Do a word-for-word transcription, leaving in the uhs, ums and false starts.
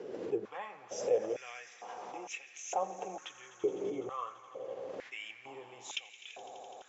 The banks then realized this had something to do with Iran. They immediately stopped.